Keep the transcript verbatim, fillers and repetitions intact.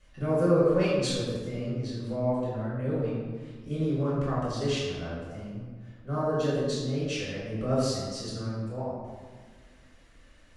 And although acquaintance with a thing is involved in our knowing any one proposition about a thing, knowledge of its nature in the above sense is not involved.